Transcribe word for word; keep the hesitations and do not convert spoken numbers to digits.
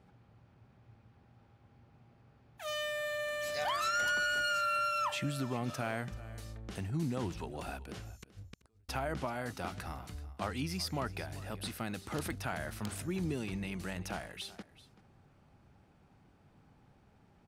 Choose the wrong tire, and who knows what will happen. Tire Buyer dot com. Our easy smart guide helps you find the perfect tire from three million name brand tires.